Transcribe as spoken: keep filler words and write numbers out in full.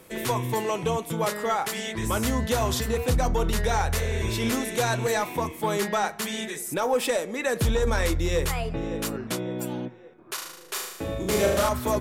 Fuck from London to Accra. My new girl, she dey figure bodyguard. She lose guard where I fuck for him back. Now we share, me then to lay my idea. We the rap fuck.